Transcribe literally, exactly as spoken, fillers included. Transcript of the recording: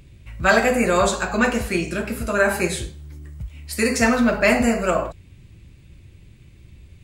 Βάλε κάτι ροζ, ακόμα και φίλτρο και φωτογραφίσου. Στήριξέ μας με πέντε ευρώ.